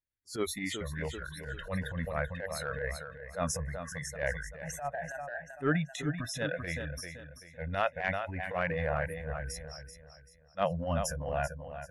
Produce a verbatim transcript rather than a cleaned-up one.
Association of Realtors in their twenty twenty-five tech survey found something pretty staggering. thirty-two percent of agents have not actively tried A I for business. Not once in the last